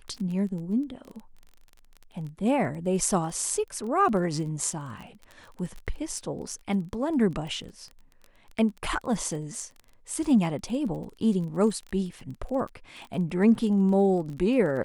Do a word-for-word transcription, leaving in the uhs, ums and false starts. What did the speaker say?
stopped near the window, and there they saw six robbers inside, with pistols and blunderbushes, and cutlasses, sitting at a table eating roast beef and pork, and drinking mulled beer